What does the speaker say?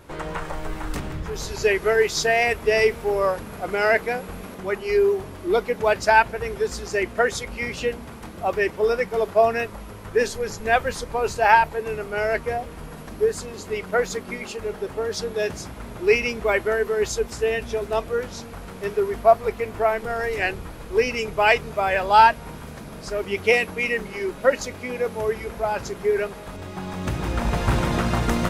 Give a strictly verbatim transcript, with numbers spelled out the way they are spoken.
This is a very sad day for America. When you look at what's happening, this is a persecution of a political opponent. This was never supposed to happen in America. This is the persecution of the person that's leading by very, very substantial numbers in the Republican primary and leading Biden by a lot. So if you can't beat him, you persecute him or you prosecute him.